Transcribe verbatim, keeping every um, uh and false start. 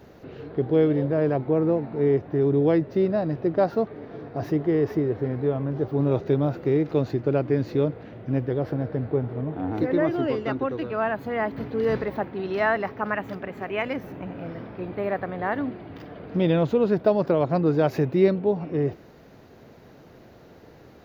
que puede brindar el acuerdo este, Uruguay-China en este caso. Así que sí, definitivamente fue uno de los temas que concitó la atención, en este caso en este encuentro, ¿no? ¿Se habló algo del aporte tocar? que van a hacer a este estudio de prefactibilidad de las cámaras empresariales, en, en, que integra también la ARU? Mire, nosotros estamos trabajando ya hace tiempo. Eh,